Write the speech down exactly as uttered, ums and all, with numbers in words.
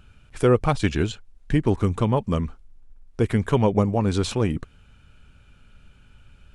If there are passages, people can come up them. They can come up when one is asleep.